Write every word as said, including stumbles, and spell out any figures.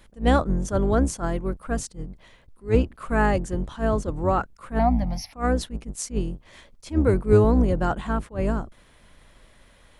The mountains on one side were crested. Great crags and piles of rock crowned them as far as we could see. Timber grew only about halfway up.